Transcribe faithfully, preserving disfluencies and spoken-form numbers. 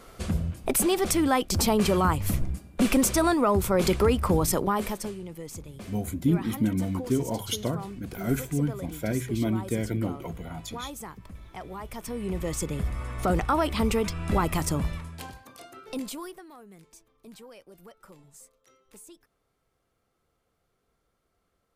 It's never too late to change your life. You can still enroll for a degree course at Waikato University. Bovendien is men momenteel al gestart met de uitvoering van vijf humanitaire noodoperaties. Wise up at Waikato University. Phone oh eight hundred Waikato. Enjoy the moment. Enjoy it with Whipcools. The secret